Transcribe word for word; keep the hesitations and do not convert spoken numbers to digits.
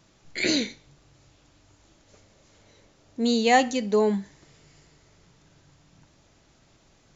мияги дом